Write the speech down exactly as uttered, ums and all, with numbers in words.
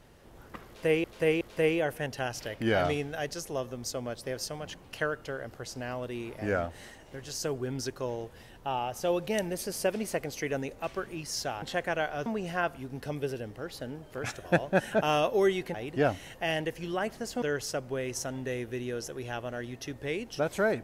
They they they are fantastic. Yeah. I mean, I just love them so much. They have so much character and personality, and yeah. they're just so whimsical. Uh, so again, this is seventy-second Street on the Upper East Side. Check out our, uh, we have, you can come visit in person, first of all, uh, or you can, yeah. and if you liked this one, there are Subway Sunday videos that we have on our YouTube page. That's right.